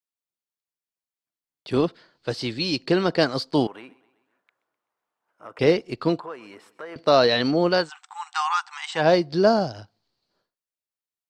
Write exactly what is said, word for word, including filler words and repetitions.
شوف، فسي في كل ما كان اسطوري اوكي يكون كويس. طيب طيب يعني مو لازم تكون دورات مع شهايد، لا